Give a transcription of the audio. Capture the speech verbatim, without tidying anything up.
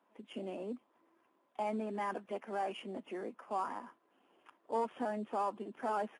that you need and the amount of decoration that you require. Also involved in price